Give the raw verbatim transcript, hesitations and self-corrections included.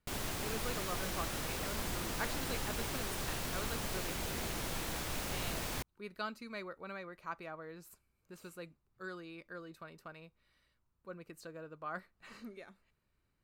It was like eleven o'clock at night. I was really, actually, it was like at this point it was ten. I was like really hungry, and we had gone to my work, one of my work happy hours. This was like early, early twenty twenty, when we could still go to the bar. Yeah.